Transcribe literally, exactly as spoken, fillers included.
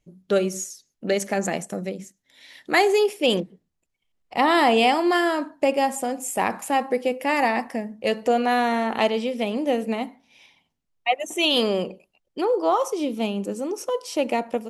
Dois, dois casais, talvez. Mas enfim. Ah, e é uma pegação de saco, sabe? Porque, caraca, eu tô na área de vendas, né? Mas assim, não gosto de vendas. Eu não sou de chegar pra